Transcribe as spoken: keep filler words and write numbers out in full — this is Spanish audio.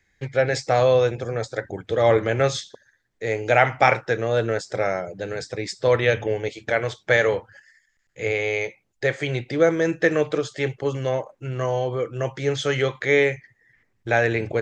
siempre han estado dentro de nuestra cultura, o al menos en gran parte, ¿no? De nuestra, de nuestra historia como mexicanos, pero eh, definitivamente en otros tiempos no, no, no pienso yo que la delincuencia